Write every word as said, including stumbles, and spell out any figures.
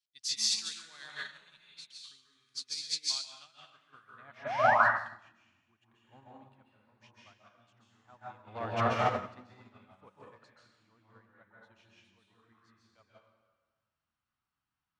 It seems to require means to prove the states ought not to prefer a national constitution, which could only be kept in motion by the instrumentality of a large army continually on foot to execute the ordinary requisitions or decrees of the government.